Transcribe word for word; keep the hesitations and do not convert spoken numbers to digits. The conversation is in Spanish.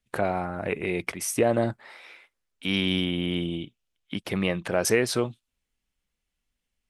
ca- eh, cristiana y, y que mientras eso